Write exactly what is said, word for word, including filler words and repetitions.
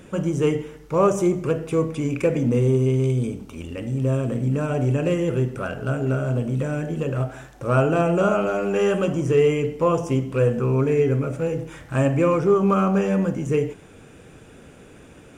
On disait, passez près de au petit cabinet. Tilalila, lalila, lilalère, et tralala, lalila, lilala. Tralala, la l'air me disait, passez près d'au lait de ma feuille. Un bien jour, ma mère me disait,